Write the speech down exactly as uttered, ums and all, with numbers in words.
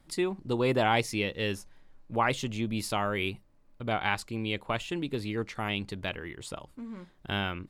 to. The way that I see it is, why should you be sorry about asking me a question? Because you're trying to better yourself. Mm-hmm. Um,